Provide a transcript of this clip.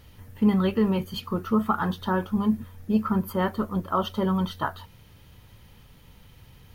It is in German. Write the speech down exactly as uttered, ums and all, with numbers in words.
Finden regelmäßig Kulturveranstaltungen wie Konzerte und Ausstellungen statt.